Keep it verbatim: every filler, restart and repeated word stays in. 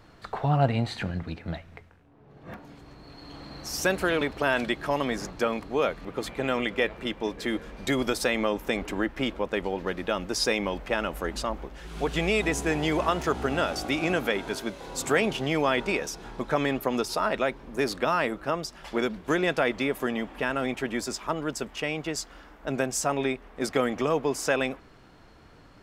It's a quality instrument we can make. Centrally planned economies don't work because you can only get people to do the same old thing, to repeat what they've already done, the same old piano, for example. What you need is the new entrepreneurs, the innovators with strange new ideas who come in from the side, like this guy who comes with a brilliant idea for a new piano, introduces hundreds of changes, and then suddenly is going global, selling